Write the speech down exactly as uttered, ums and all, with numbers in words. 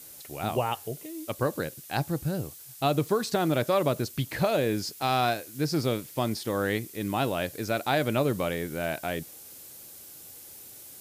Wow. Wow. Okay. Appropriate. Apropos. Uh, the first time that I thought about this, because uh, this is a fun story in my life, is that I have another buddy that I